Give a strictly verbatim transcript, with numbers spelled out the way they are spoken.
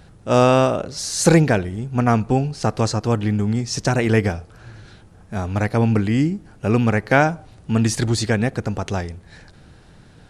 uh, seringkali menampung satwa-satwa dilindungi secara ilegal. Nah, mereka membeli, lalu mereka mendistribusikannya ke tempat lain.